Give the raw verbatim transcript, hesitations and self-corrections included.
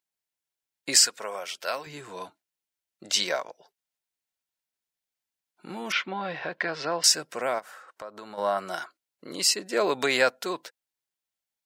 И сопровождал его дьявол. «Муж мой оказался прав», — подумала она. «Не сидела бы я тут».